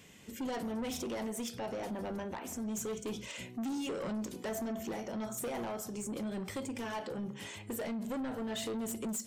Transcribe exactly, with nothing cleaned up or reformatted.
das Gefühl hat, man möchte gerne sichtbar werden, aber man weiß noch nicht so richtig wie, und dass man vielleicht auch noch sehr laut so diesen inneren Kritiker hat, und es ist ein wunder, wunderschönes,